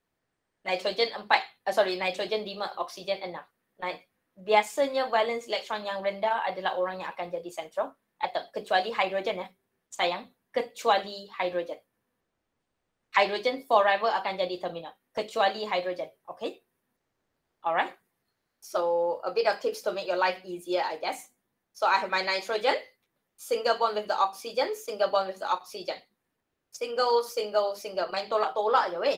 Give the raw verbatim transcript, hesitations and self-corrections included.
Nitrogen empat, uh, sorry, nitrogen lima, oksigen enam. Nah, biasanya valence elektron yang rendah adalah orang yang akan jadi central atau kecuali hidrogen ya. Sayang, kecuali hidrogen. Hidrogen forever akan jadi terminal. Kecuali hidrogen, okay? Alright. So a bit of tips to make your life easier, I guess. So I have my nitrogen, single bond with the oxygen, single bond with the oxygen. Single, single, single. Main tolak-tolak je weh.